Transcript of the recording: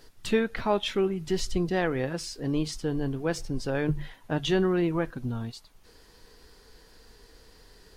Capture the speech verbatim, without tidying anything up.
Two culturally distinct areas, an eastern and a western zone, are generally recognized.